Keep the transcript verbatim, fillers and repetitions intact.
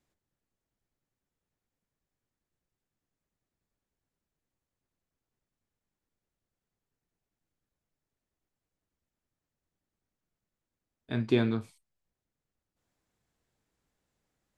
Entiendo.